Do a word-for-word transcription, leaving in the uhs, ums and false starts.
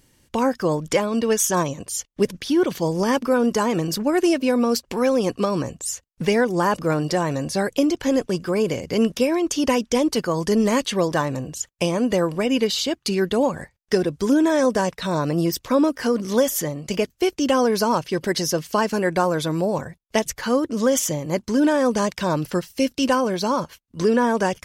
Sparkle down to a science with beautiful lab-grown diamonds worthy of your most brilliant moments. Their lab-grown diamonds are independently graded and guaranteed identical to natural diamonds, and they're ready to ship to your door. Go to Blue Nile dot com and use promo code LISTEN to get fifty dollars off your purchase of five hundred dollars or more. That's code LISTEN at Blue Nile dot com for fifty dollars off. Blue Nile dot